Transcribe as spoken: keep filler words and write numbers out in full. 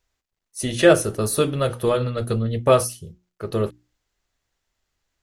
Сейчас это особенно актуально накануне Пасхи, которая